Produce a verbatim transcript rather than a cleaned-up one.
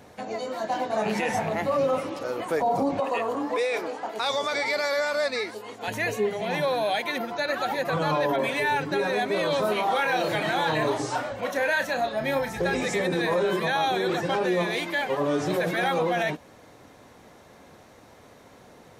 Perfecto. Bien, ¿algo más que quiera agregar, Denis? Así es, como digo, hay que disfrutar de esta fiesta, tarde familiar, tarde de amigos y jugar a los carnavales, ¿no? Muchas gracias a los amigos visitantes que vienen de la ciudad o de otras partes de Ica. Nos esperamos para